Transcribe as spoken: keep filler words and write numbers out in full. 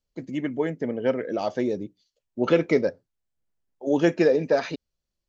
ممكن تجيب البوينت من غير العافيه دي. وغير كده وغير كده انت